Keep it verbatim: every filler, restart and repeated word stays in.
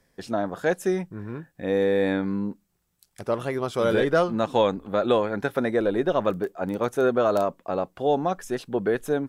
שניים וחצי. אתה הולך להגיד משהו על הלידר? נכון, לא, אני תכף אני אגיע ללידר, אבל אני רוצה לדבר על הפרו מקס, יש בו בעצם